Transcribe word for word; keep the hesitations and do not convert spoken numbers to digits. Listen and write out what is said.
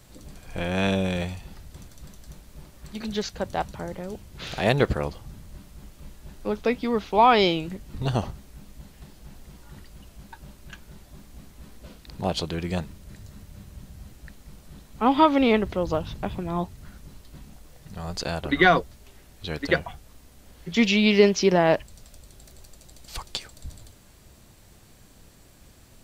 Hey. You can just cut that part out. I enderpearled. It looked like you were flying. No. Watch, I'll do it again. I don't have any enderpearls left. F M L. No, let's add them. Where'd he go? He's right there. G G, you didn't see that.